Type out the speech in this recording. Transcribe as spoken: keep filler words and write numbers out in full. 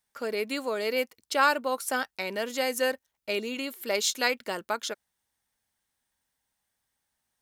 खरेदी वळेरेंत चार बॉक्सां एनर्जायझर एलईडी फ्लॅशलायट घालपाक शक